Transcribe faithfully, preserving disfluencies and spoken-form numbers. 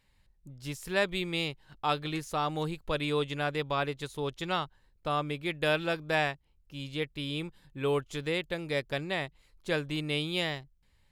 जिसलै बी में अगली सामूहिक परियोजना दे बारे च सोचनां तां मिगी डर लगदा ऐ की जे टीम लोड़चदे ढंगै कन्नै चलदी नेईं ऐ।